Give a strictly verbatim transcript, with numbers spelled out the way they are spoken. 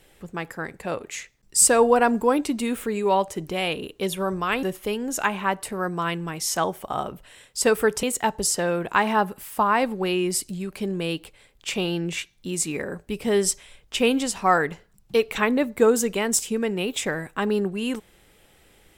with my current coach. So what I'm going to do for you all today is remind the things I had to remind myself of. So for today's episode, I have five ways you can make change easier, because change is hard. It kind of goes against human nature. I mean, we